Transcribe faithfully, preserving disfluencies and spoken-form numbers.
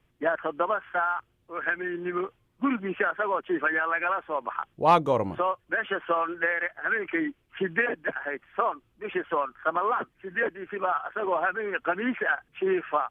yaa toddoba saac oo habeenimo gurigiisa asagoo jiifaya lagala soo baxa waa goorma soo meesha soon dheere habeenkii sideed ahayd soon bishii soon samalaan sideediisii baa asagoo habeen qamiis ah jiifa